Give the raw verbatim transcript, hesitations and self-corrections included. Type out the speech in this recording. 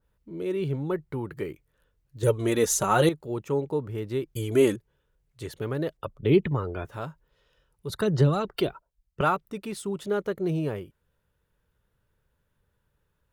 मेरी हिम्मत टूट गई जब मेरे सारे कोचों को भेजे ईमेल, जिसमें मैंने अपडेट माँगा था, उसका जवाब क्या प्राप्ति की सूचना तक नहीं आई।